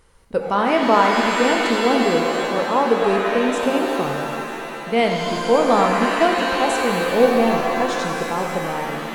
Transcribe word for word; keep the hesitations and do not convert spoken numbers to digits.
But by and by he began to wonder where all the good things came from. Then, before long, he fell to pestering the old man with questions about the matter.